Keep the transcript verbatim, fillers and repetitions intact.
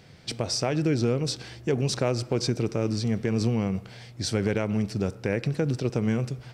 De passar de dois anos e, em alguns casos, pode ser tratados em apenas um ano. Isso vai variar muito da técnica do tratamento